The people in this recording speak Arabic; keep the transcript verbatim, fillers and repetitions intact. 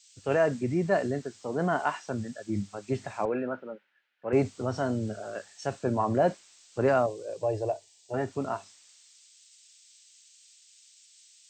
الطريقة الجديدة اللي أنت تستخدمها أحسن من القديمة، ما تجيش تحوّل لي مثلًا طريقة مثلًا آآ حساب في المعاملات طريقة بايظة لأ، طريقة تكون أحسن.